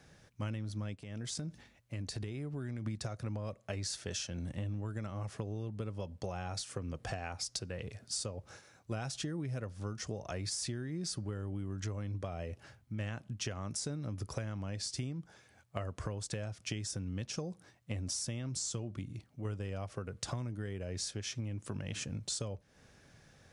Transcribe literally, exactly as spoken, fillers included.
My name is Mike Anderson, and today we're going to be talking about ice fishing, and we're going to offer a little bit of a blast from the past today. So last year we had a virtual ice series where we were joined by Matt Johnson of the Clam Ice team, our pro staff Jason Mitchell, and Sam Sobey, where they offered a ton of great ice fishing information. So